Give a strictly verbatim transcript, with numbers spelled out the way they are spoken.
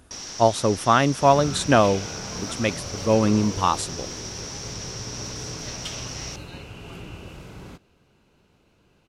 Also fine falling snow, which makes the going impossible.